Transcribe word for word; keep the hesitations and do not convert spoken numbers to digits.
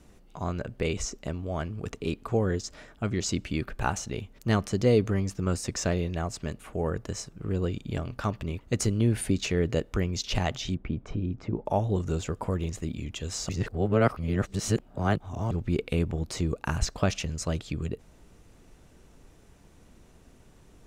on the base M one with eight cores of your C P U capacity. Now today brings the most exciting announcement for this really young company. It's a new feature that brings ChatGPT to all of those recordings that you just saw. You'll be able to ask questions like you would